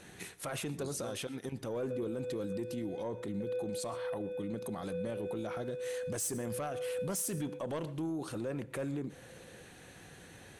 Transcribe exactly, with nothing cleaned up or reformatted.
فعشان انت بس عشان انت والدي ولا انت والدتي واه كلمتكم صح وكلمتكم على دماغي وكل حاجه، بس ما ينفعش. بس بيبقى برضو خلينا نتكلم